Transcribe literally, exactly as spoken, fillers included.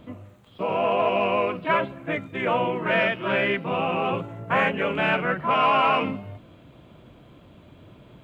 So just pick the old red label and you'll never come